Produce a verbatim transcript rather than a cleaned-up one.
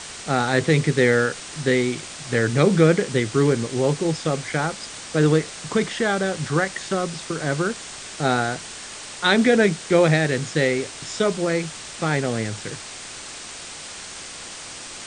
Uh, I think they're they they're no good. They ruin local sub shops. By the way, quick shout out, Drek Subs Forever. Uh, I'm gonna go ahead and say Subway, final answer.